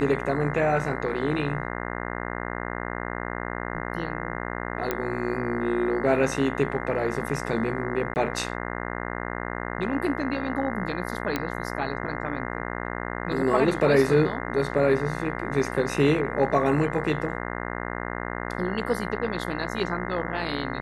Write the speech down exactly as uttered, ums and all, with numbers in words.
directamente a Santorini, Entiendo. algún lugar así tipo paraíso fiscal bien, bien parche. Yo nunca he entendido bien cómo funcionan estos paraísos fiscales, francamente. No se No, pagan los impuestos, paraísos, ¿no? los paraísos fi- fiscales sí, o pagan muy poquito. El único sitio que me suena así es Andorra en